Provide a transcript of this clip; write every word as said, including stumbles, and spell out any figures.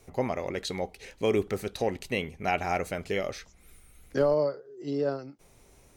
komma då liksom, och vad är uppe för tolkning när det här offentliggörs? Ja, i en,